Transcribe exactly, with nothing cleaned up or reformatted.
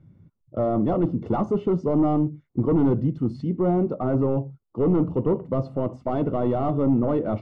Ähm, ja, nicht ein klassisches, sondern im Grunde eine D zwei C Brand, also im Grunde ein Produkt, was vor zwei, drei Jahren neu